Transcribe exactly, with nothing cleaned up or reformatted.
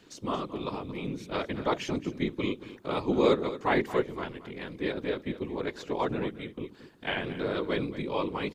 Ismaatullah means uh, introduction to people uh, who were a pride for humanity, and they are, they are people who are extraordinary people. And uh, when the Almighty